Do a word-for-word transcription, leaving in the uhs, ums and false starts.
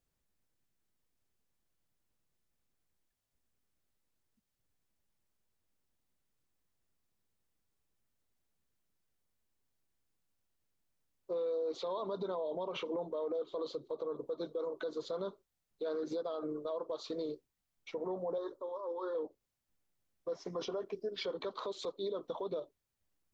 آه، سواء مدني او عماره شغلهم بقى قليل خالص الفتره اللي فاتت، بقى لهم كذا سنه، يعني زياده عن اربع سنين. شغلهم قليل أوي أوي أوي. بس المشاريع كتير شركات خاصه تقيله بتاخدها.